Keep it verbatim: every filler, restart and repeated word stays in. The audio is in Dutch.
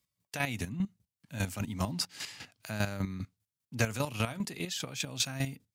tijden uh, van iemand, um, er wel ruimte is, zoals je al zei,